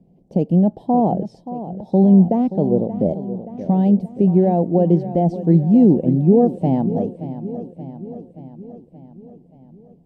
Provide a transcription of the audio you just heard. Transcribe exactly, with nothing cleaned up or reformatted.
taking a pause, taking a pause pulling back pulling a little back bit, a little bit, trying to figure out what is best for you and your family.